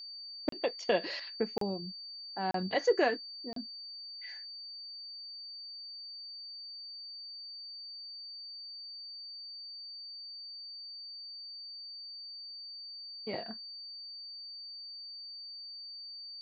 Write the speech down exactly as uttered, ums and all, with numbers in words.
to perform. Um, it's a good, yeah. Yeah.